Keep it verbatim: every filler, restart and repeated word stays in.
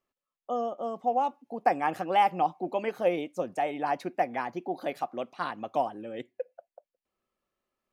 เออ ๆ เพราะว่ากูแต่งงานครั้งแรกเนาะ กูก็ไม่เคยสนใจร้านชุดแต่งงานที่กูเคยขับรถผ่านมาก่อนเลย